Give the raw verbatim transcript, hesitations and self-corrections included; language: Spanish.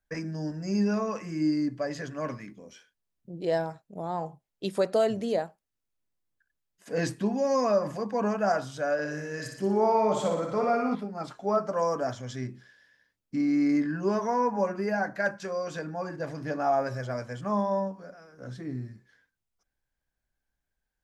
Reino Unido y países nórdicos. Ya, wow. ¿Y fue todo el día? Estuvo, fue por horas, o sea, estuvo sobre todo la luz unas cuatro horas o así. Y luego volvía a cachos, el móvil te funcionaba a veces, a veces no, así.